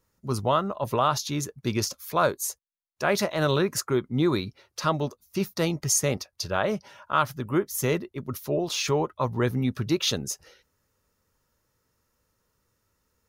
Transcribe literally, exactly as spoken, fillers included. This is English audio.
was one of last year's biggest floats. Data analytics group Newey tumbled fifteen percent today after the group said it would fall short of revenue predictions.